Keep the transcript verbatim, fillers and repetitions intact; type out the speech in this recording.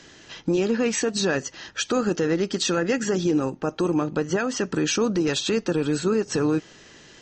Нельга іх саджаць. Што гэта, вялікі чалавек загінуў, па турмах бадзяўся, прыйшоў, ды яшчэ і тэрарызуе цэлую